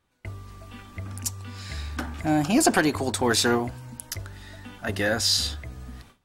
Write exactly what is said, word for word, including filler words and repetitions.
Uh, he has a pretty cool torso, I guess.